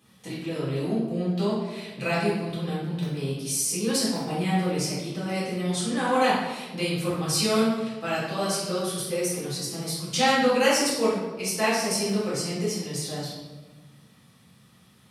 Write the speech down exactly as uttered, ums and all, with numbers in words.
doble u doble u doble u punto radio punto unam punto m x. Seguimos acompañándoles, aquí todavía tenemos una hora de información para todas y todos ustedes que nos están escuchando. Gracias por estarse haciendo presentes en nuestras